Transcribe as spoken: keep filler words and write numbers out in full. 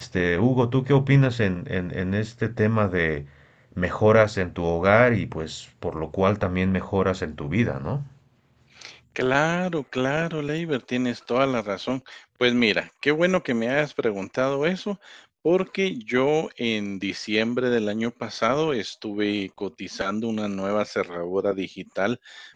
Este, Hugo, ¿tú qué opinas en, en, en este tema de mejoras en tu hogar y pues por lo cual también mejoras en tu vida, ¿no? Claro, claro, Leiber, tienes toda la razón. Pues mira, qué bueno que me hayas preguntado eso, porque yo en diciembre del año pasado estuve cotizando una nueva cerradura digital